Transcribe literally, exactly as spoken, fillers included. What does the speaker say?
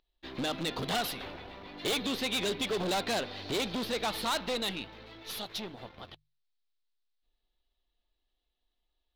मैं अपने खुदा से एक दूसरे की गलती को भुलाकर एक दूसरे का साथ देना ही सच्ची मोहब्बत है।